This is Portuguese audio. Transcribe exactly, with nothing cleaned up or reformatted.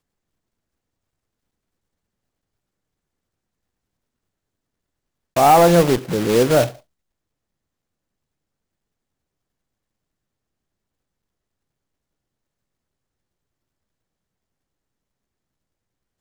Fala, meu Vitor, beleza?